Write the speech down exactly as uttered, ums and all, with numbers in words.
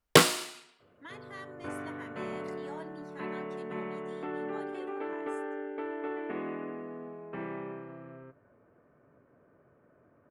من هم مثل همه خیال می‌کردم که نومیدی بیماری روح است.